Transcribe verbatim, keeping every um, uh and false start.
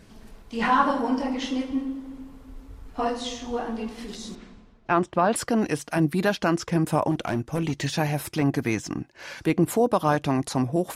Die Haare runtergeschnitten, Holzschuhe an den Füßen. Ernst Walsken ist ein Widerstandskämpfer und ein politischer Häftling gewesen. Wegen Vorbereitung zum Hochverrat